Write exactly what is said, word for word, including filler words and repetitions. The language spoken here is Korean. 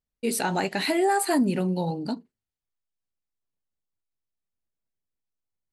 아, 막 약간 한라산 이런 건가?